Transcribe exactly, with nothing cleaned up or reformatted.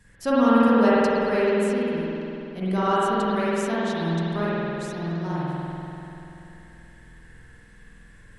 So Monica wept and prayed in secret, and God sent a ray of sunshine to brighten her sad life.